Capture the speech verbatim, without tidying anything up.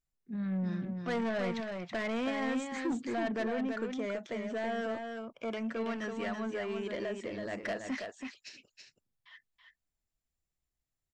Mm, pues a ver, tareas, la verdad lo único que había pensado era en cómo nos íbamos a vivir el aseo en la casa.